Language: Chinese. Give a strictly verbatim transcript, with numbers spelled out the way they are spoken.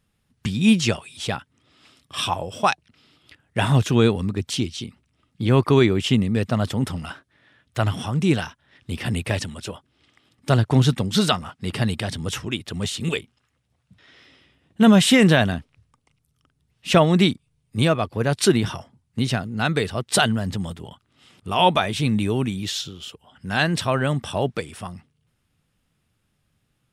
比较一下好坏，然后作为我们一个借鉴。以后各位有一些你们也当了总统了，当了皇帝了，你看你该怎么做？当了公司董事长了，你看你该怎么处理，怎么行为？那么现在呢，孝文帝你要把国家治理好，你想南北朝战乱这么多，老百姓流离失所，南朝人跑北方，